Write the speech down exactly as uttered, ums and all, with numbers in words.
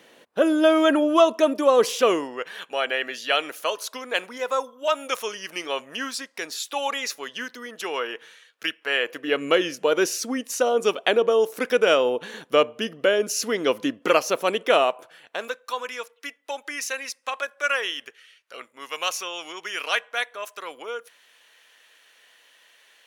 Hello and welcome to our show. My name is Jan Veldskoen and we have a wonderful evening of music and stories for you to enjoy. Prepare to be amazed by the sweet sounds of Annabel Frikadel, the big band swing of Die Brasse van die Kaap, and the comedy of Piet Pompies and his puppet parade. Don't move a muscle, we'll be right back after a word.